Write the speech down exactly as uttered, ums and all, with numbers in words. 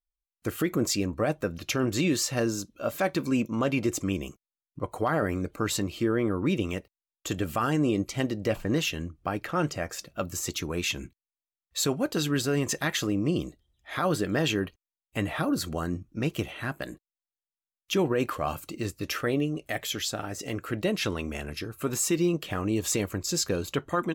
The frequency and breadth of the term's use has effectively muddied its meaning, requiring the person hearing or reading it to divine the intended definition by context of the situation. So what does resilience actually mean? How is it measured? And how does one make it happen? Jill Raycroft is the Training, Exercise, and Credentialing Manager for the City and County of San Francisco's Department